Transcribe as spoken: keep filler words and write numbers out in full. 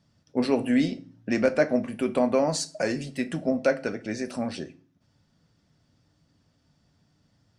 Aujourd'hui, les Batak ont plutôt tendance à éviter tout contact avec les étrangers.